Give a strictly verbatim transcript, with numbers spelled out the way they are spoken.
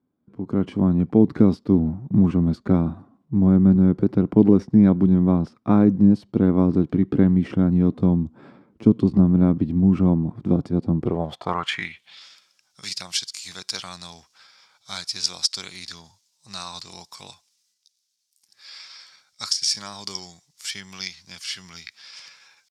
Pokračovanie podcastu Mužom bodka es ká. Moje meno je Peter Podlesný a budem vás aj dnes prevázať pri premýšľaní o tom, čo to znamená byť mužom v dvadsiatom prvom storočí. Vítam všetkých veteránov a aj tie z vás, ktoré idú náhodou okolo. Ak ste si náhodou všimli, nevšimli,